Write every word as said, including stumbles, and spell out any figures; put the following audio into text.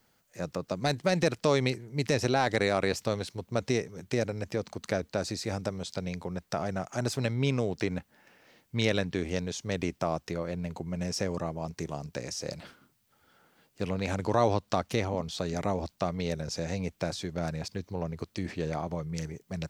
Ja tota, mä, en, mä en tiedä, toimi, miten se lääkäriarjessa toimisi, mutta mä tie, tiedän, että jotkut käyttää siis ihan tämmöistä, niin kuin, että aina, aina semmoinen minuutin mielentyhjennysmeditaatio ennen kuin menee seuraavaan tilanteeseen, jolloin ihan niin kuin rauhoittaa kehonsa ja rauhoittaa mielensä ja hengittää syvään. Ja nyt mulla on niin kuin tyhjä ja avoin mieli mennä